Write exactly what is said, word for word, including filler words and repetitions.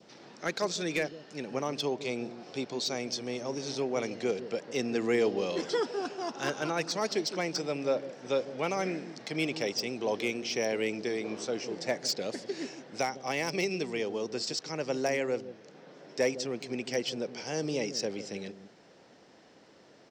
I constantly get, you know, when I'm talking, people saying to me, oh, this is all well and good, but in the real world. and, and I try to explain to them that, that when I'm communicating, blogging, sharing, doing social tech stuff, that I am in the real world. There's just kind of a layer of data and communication that permeates everything. And